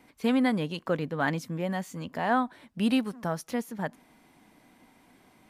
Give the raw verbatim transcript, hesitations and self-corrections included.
재미난 얘기거리도 많이 준비해놨으니까요. 미리부터 스트레스 받